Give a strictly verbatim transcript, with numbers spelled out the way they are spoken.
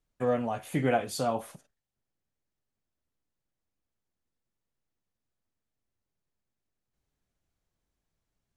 and like figure it out yourself.